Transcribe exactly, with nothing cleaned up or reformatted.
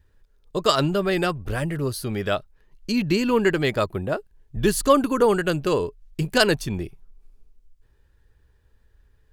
ఒక అందమైన, బ్రాండెడ్ వస్తువు మీద ఈ డీల్ ఉండటమే కాకుండా డిస్కౌంట్ కూడా ఉండటంతో ఇంకా నచ్చింది.